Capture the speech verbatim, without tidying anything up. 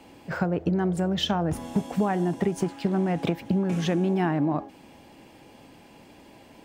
І нам залишалось буквально тридцять кілометрів, і ми вже міняємо